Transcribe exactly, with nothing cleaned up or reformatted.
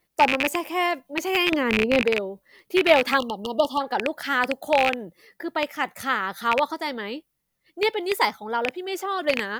แต่มันไม่ใช่แค่ ไม่ใช่แค่งานนี้ไงเบล ที่เบลทำแบบเนี้ย เบลทำกับลูกค้าทุกคน คือไปขัดขาเขาอะ เข้าใจไหม? เนี่ยเป็นนิสัยของเรา แล้วพี่ไม่ชอบเลยนะ